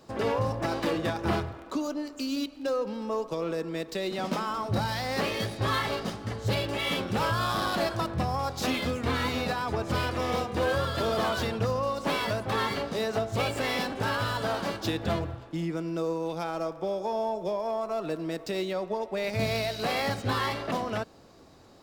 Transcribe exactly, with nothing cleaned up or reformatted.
No, I tell ya, I couldn't eat no more. Cause let me tell you, my wife is white. She can Lord, if I thought she could read, I would buy her a book. But all she knows how to do is a fuss and holler. She don't even know how to boil water. Let me tell you what we had last night on a